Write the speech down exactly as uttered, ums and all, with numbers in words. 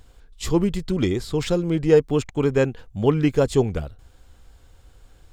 ছবিটি তুলে সোশ্যাল মিডিয়ায় পোস্ট করে দেন মল্লিকা চোঙদার